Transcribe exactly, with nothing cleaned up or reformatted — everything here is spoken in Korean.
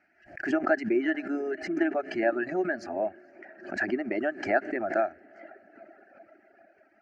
그전까지 메이저리그 팀들과 계약을 해오면서 자기는 매년 계약 때마다